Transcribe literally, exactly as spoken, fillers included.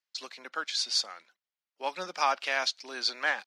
looking to purchase a son. Welcome to the podcast, Liz and Matt.